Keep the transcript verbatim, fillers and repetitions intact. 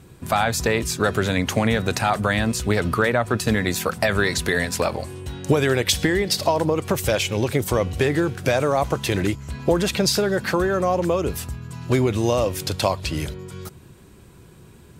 Five states representing twenty of the top brands, we have great opportunities for every experience level. Whether you're an experienced automotive professional looking for a bigger, better opportunity, or just considering a career in automotive, we would love to talk to you.